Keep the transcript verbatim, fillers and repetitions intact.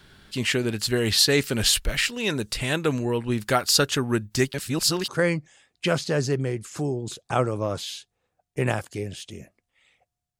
making sure that it's very safe, and especially in the tandem world, we've got such a ridiculous Ukraine, just as they made fools out of us in Afghanistan.